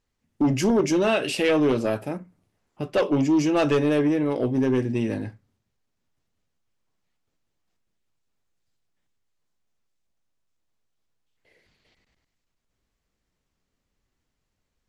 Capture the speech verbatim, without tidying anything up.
Ucu ucuna şey alıyor zaten. Hatta ucu ucuna denilebilir mi o bile belli değil hani.